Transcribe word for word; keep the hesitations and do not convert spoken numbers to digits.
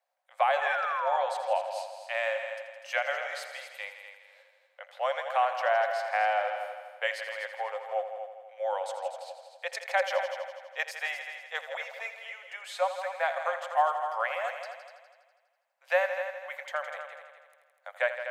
violated the morals clause. And generally speaking, employment contracts have basically a quote-unquote morals clause. It's a catch-all. It's the, if we think you do something that hurts our brand, then we can terminate you. Okay?